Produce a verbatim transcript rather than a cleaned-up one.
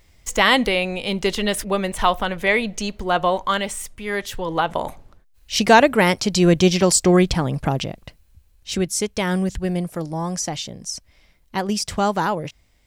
understanding Indigenous women's health on a very deep level, on a spiritual level. She got a grant to do a digital storytelling project. She would sit down with women for long sessions, at least twelve hours.